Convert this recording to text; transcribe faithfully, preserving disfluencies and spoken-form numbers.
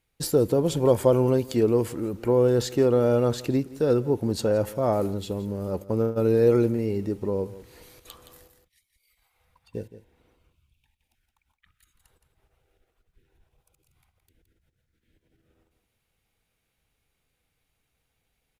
Dopo provo a fare uno anch'io, lo- lo- provai a scrivere una scritta e dopo cominciai a farla, insomma, quando ero alle medie proprio. Sì.